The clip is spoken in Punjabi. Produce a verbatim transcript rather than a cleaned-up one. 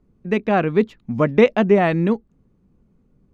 ਦੇ ਘਰ ਵਿੱਚ ਵੱਡੇ ਅਧਿਐਨ ਨੂੰ